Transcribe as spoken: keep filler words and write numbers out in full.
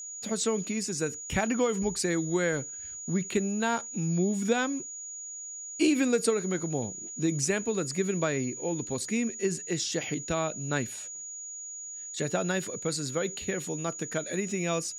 Chasson Kis is a category of Mukseh where we cannot move them, even let's say the example that's given by all the poskim is a shahita knife. Shahita knife, a person is very careful not to cut anything else